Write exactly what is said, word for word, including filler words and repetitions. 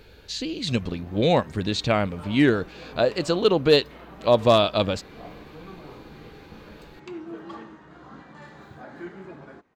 seasonably warm for this time of year. Uh, it's a little bit of a, of a